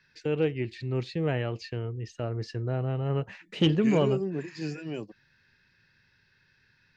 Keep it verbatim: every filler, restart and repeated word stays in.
Sara Gülçin, Nurşin ve Yalçın ister misin? Na, na, na, na. Bildin mi onu? Görüyordum da hiç izlemiyordum.